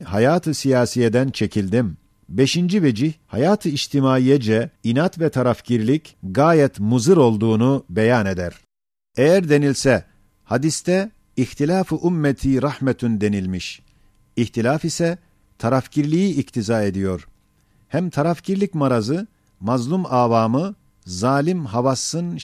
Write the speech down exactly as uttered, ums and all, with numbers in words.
hayat-ı siyasiyeden çekildim. Beşinci vecih, hayat-ı içtimaiyece inat ve tarafgirlik gayet muzır olduğunu beyan eder. Eğer denilse, hadiste ihtilaf-ı ümmeti rahmetün denilmiş. İhtilaf ise tarafgirliği iktiza ediyor. Hem tarafgirlik marazı, mazlum avamı, zalim havassın